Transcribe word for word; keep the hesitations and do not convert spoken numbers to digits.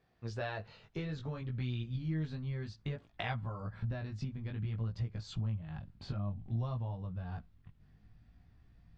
is that it is going to be years and years, if ever, that it's even going to be able to take a swing at. So love all of that.